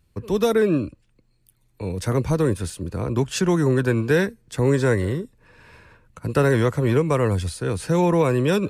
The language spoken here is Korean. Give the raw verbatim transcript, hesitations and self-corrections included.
또 다른 어, 작은 파동이 있었습니다. 녹취록이 공개됐는데 정 의장이 간단하게 요약하면 이런 발언을 하셨어요. 세월호 아니면